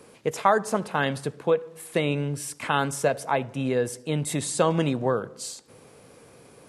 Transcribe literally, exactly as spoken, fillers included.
It's hard sometimes to put things, concepts, ideas into so many words.